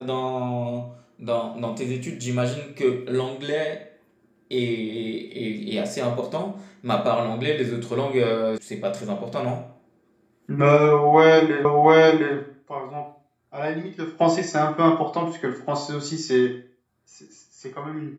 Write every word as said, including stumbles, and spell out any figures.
Dans, dans, dans tes études, j'imagine que l'anglais est, est, est assez important, mais à part l'anglais, les autres langues, euh, c'est pas très important, non? Euh, ouais, les, ouais, les, par exemple, à la limite, le français, c'est un peu important, puisque le français aussi, c'est, c'est, c'est quand même une